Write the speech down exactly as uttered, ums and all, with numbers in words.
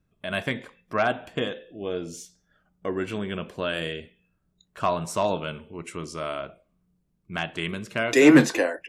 And I think Brad Pitt was originally going to play Colin Sullivan, which was uh, Matt Damon's character. Damon's character.